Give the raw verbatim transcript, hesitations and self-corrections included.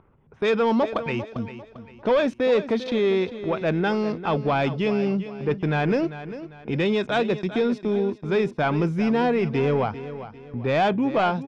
sai ya zama makwaɗaici, kawai sai ya kashe waɗannan agwagin da tunanin idan ya tsaga cikinsu zai samu zinare da yawa, da ya duba